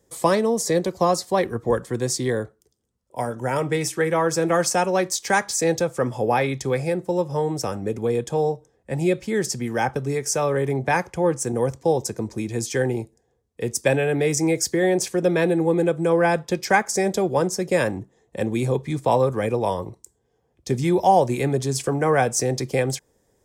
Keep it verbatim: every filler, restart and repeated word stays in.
Final Santa Claus flight report for this year. Our ground-based radars and our satellites tracked Santa from Hawaii to a handful of homes on Midway Atoll, and he appears to be rapidly accelerating back towards the North Pole to complete his journey. It's been an amazing experience for the men and women of NORAD to track Santa once again, and we hope you followed right along. To view all the images from NORAD Santa Cams,